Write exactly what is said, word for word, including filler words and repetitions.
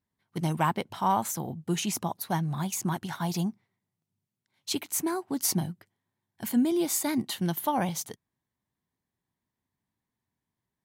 with no rabbit paths or bushy spots where mice might be hiding. She could smell wood smoke, a familiar scent from the forest that